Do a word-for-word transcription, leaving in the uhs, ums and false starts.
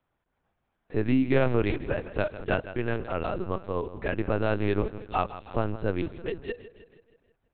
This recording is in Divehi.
ތެދީގައި ހުރި ބައްތަ ޑަސްބިނަށް އަޅާލުމަށްފަހު ގަޑި ބަދާލިއިރު އަފްފަންސަވީސް ވެއްޖެ